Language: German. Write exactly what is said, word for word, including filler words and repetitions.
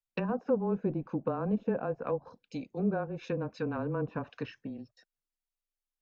Er hat sowohl für die kubanische als auch die ungarische Nationalmannschaft gespielt.